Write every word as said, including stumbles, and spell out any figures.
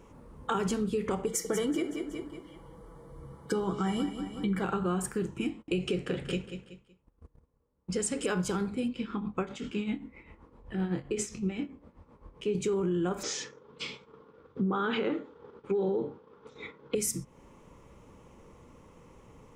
आज हम ये टॉपिक्स पढ़ेंगे, तो आए इनका आगाज़ करते हैं एक एक करके। जैसा कि आप जानते हैं कि हम पढ़ चुके हैं इसमें कि जो लफ्ज़ माँ है वो इस